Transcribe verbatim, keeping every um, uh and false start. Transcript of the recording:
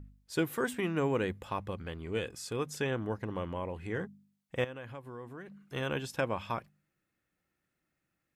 So first we need to know what a pop-up menu is. So let's say I'm working on my model here, and I hover over it, and I just have a hot